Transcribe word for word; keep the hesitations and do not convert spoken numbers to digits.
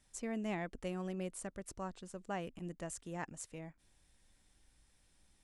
here and there, but they only made separate splotches of light in the dusky atmosphere.